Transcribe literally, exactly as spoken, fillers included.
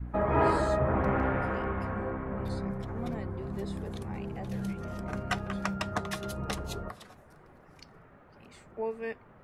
I'm gonna do this with my other hand. Okay, swerve it.